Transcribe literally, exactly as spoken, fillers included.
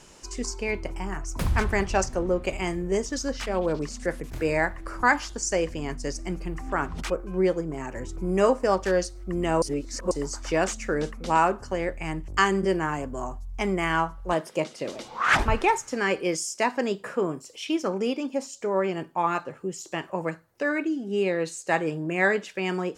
Too scared to ask. I'm Francesca Luca, and this is the show where we strip it bare, crush the safe answers, and confront what really matters. No filters, no excuses, just truth, loud, clear, and undeniable. And now, let's get to it. My guest tonight is Stephanie Coontz. She's a leading historian and author who spent over thirty years studying marriage, family,